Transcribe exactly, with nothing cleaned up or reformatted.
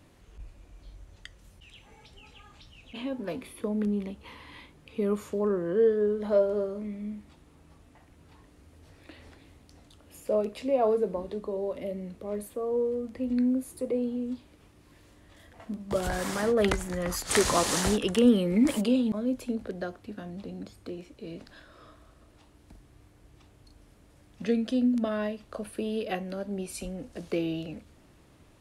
I have like so many like hair fall. Um, so actually I was about to go and parcel things today, but my laziness took over me again. Again, only thing productive I'm doing these days is drinking my coffee and not missing a day.